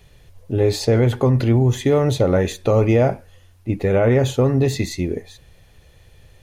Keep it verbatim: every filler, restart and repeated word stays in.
Les seves contribucions a la història literària són decisives.